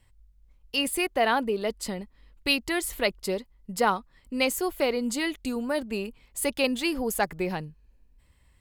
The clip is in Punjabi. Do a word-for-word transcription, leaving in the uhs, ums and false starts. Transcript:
ਇਸੇ ਤਰ੍ਹਾਂ ਦੇ ਲੱਛਣ ਪੇਟਰਸ ਫ੍ਰੈਕਚਰ ਜਾਂ ਨੈਸੋਫੈਰਿੰਜਲ ਟਿਊਮਰ ਦੇ ਸੈਕੰਡਰੀ ਹੋ ਸਕਦੇ ਹਨ।